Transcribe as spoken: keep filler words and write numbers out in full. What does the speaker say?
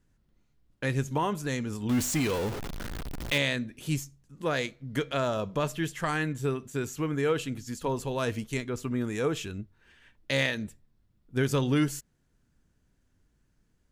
and his mom's name is Lucille, and he's like, uh, Buster's trying to, to swim in the ocean because he's told his whole life he can't go swimming in the ocean, and there's a loose